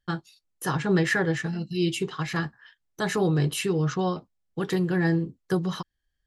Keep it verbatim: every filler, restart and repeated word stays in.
早上没事儿的时候可以去爬山，但是我没去，我说我整个人都不好。